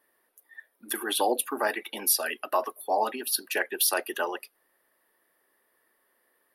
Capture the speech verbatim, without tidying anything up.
The results provided insight about the quality of subjective psychedelic